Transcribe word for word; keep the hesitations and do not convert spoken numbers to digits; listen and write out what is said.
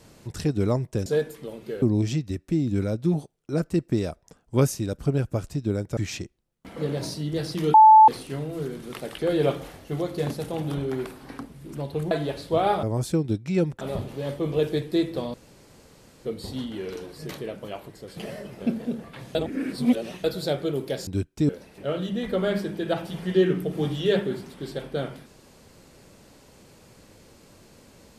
Entrée de l'antenne. Technologie des pays de l'Adour, la T P A. Voici la première partie de l'interview. Merci, merci de votre invitation, de votre accueil. Alors, je vois qu'il y a un certain nombre de, d'entre vous hier soir. Intervention de Guillaume. Alors, je vais un peu me répéter, tant, comme si euh, c'était la première fois que ça se fait. On a tous un peu nos casques. De thé. Alors, l'idée, quand même, c'était d'articuler le propos d'hier, que, que certains.